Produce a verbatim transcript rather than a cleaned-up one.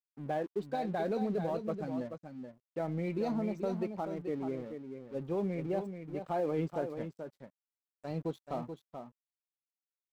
Dial उसका dialogue मुझे बहुत पसंद है पसंद है क्या मीडिया हमें सच दिखाने के लिए है, जो मीडिया दिखाए वही सच है। कहीं कुछ था कुछ था